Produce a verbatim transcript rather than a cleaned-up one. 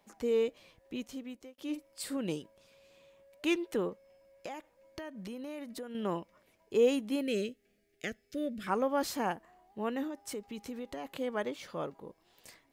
বলতে পৃথিবীতে কিচ্ছু নেই, কিন্তু একটা দিনের জন্য এই দিনে এত ভালোবাসা, মনে হচ্ছে পৃথিবীটা একেবারে স্বর্গ।